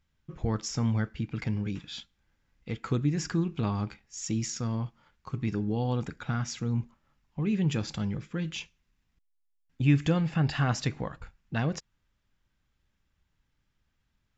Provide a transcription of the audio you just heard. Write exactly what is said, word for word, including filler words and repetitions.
report somewhere people can read it. It could be the school blog, Seesaw, could be the wall of the classroom, or even just on your fridge. You've done fantastic work. Now it's